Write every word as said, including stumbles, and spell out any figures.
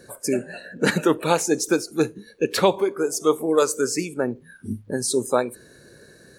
to the passage that's the topic that's before us this evening, and so thankful.